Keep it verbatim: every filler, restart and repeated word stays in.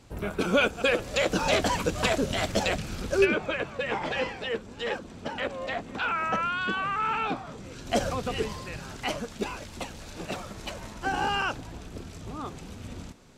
Cosa penserai?